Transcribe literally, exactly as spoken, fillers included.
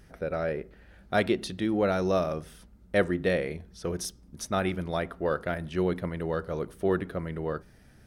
that I I get to do what I love every day. So it's it's not even like work. I enjoy coming to work. I look forward to coming to work.